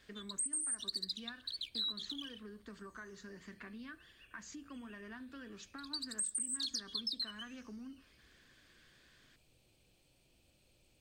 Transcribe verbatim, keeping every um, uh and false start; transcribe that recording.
de promoción para potenciar el consumo de productos locales o de cercanía, así como el adelanto de los pagos de las primas de la política agraria común